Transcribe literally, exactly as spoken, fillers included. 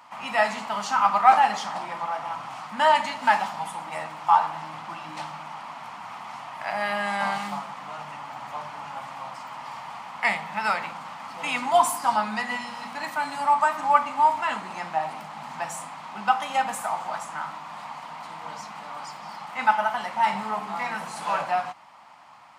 إذا جيت نغشها على براد هذا اشرح لي برادها، ما جيت ما تخلصوا بها الطالب من الكلية. أه... ايه هذولي في مصطمم من البريفرال نيوروباثي الوردنج هوفمان وبالجنبالي بس، والبقية بس عفوا أسماء. ايه ما قد أقول لك هاي نيوروبوتينوس ديسوردر